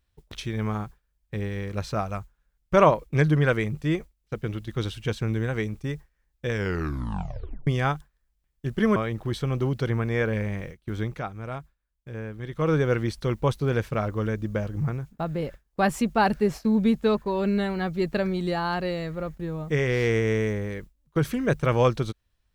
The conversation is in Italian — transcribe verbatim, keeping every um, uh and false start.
il cinema e la sala. Però nel duemilaventi, sappiamo tutti cosa è successo nel duemilaventi, eh, mia, il primo in cui sono dovuto rimanere chiuso in camera, eh, mi ricordo di aver visto Il posto delle fragole di Bergman. Vabbè, qua si parte subito con una pietra miliare proprio. E quel film è travolto